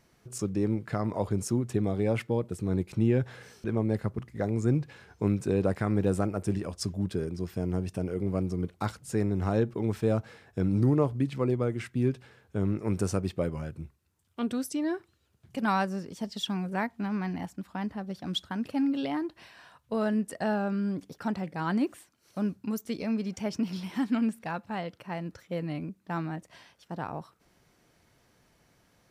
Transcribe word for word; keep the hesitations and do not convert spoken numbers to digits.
Zudem kam auch hinzu, Thema Reha-Sport, dass meine Knie immer mehr kaputt gegangen sind und äh, da kam mir der Sand natürlich auch zugute. Insofern habe ich dann irgendwann so mit achtzehn Komma fünf ungefähr ähm, nur noch Beachvolleyball gespielt ähm, und das habe ich beibehalten. Und du, Stine? Genau, also ich hatte schon gesagt, ne, meinen ersten Freund habe ich am Strand kennengelernt und ähm, ich konnte halt gar nichts. Und musste irgendwie die Technik lernen und es gab halt kein Training damals. Ich war da auch